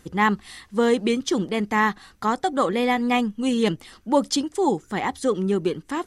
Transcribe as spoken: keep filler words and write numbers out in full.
Việt Nam với biến chủng Delta có tốc độ lây lan nhanh, nguy hiểm, buộc chính phủ phải áp dụng nhiều biện pháp